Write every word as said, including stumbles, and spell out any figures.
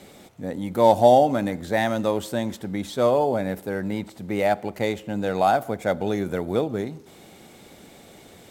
that you go home and examine those things to be so, and if there needs to be application in their life, which I believe there will be,